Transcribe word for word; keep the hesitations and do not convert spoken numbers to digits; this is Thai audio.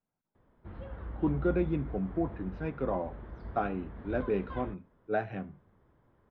คุณก็ได้ยินผมพูดถึงไส้กรอก ไต และเบคอน และแฮม